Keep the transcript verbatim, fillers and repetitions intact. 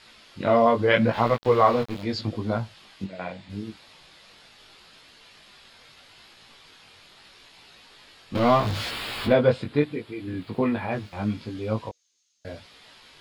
اه بي- بيحرك كل عضلة في الجسم كلها. ده جميل. اه لا بس بتفرق في ال- في كل حاجة عن في اللياقة